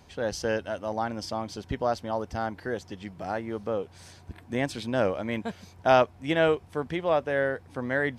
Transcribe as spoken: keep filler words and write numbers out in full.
Actually, I said uh, the line in the song says, people ask me all the time, Chris, did you buy you a boat? The answer is no. I mean, uh, you know, for people out there, for married